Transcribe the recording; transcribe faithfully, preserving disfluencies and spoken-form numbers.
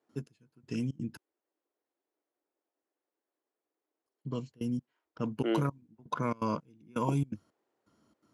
التشتت تاني أنت تاني، طب إمم. بُكرة بُكرة الAI